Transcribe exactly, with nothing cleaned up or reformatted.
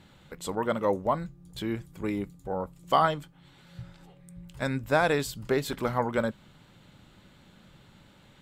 Right, so we're gonna go one, two, three, four, five. And that is basically how we're gonna